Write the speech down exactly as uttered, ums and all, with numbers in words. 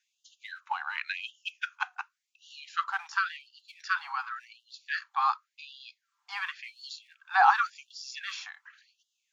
to your point, really. If I couldn't tell you, you couldn't tell you whether or not he was fit, but he, even if he wasn't, I don't think this is an issue.